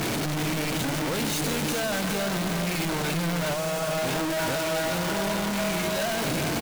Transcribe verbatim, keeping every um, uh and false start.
واشتكى قلبي ويا